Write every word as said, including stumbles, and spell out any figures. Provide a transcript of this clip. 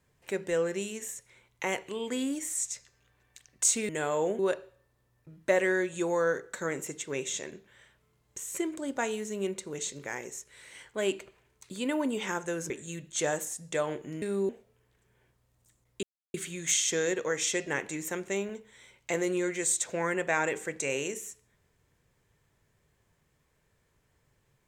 abilities, at least to know better your current situation simply by using intuition, guys. Like, you know, when you have those, you just don't know if you should or should not do something, and then you're just torn about it for days.